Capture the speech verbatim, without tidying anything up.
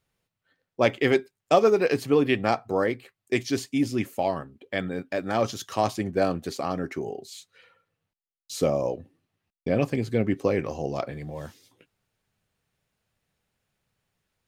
Like if it, other than its ability to not break, it's just easily farmed, and and now it's just costing them dishonor tools. So, yeah, I don't think it's going to be played a whole lot anymore.